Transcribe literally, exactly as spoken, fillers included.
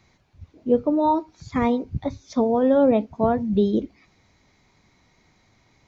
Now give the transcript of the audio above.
Yukimov signed a solo record deal.